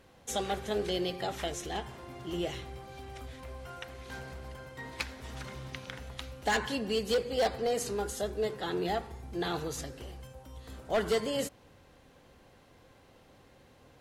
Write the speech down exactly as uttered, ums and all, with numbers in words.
समर्थन देने का फैसला लिया है, ताकि बीजेपी अपने इस मकसद में कामयाब ना हो सके। और यदि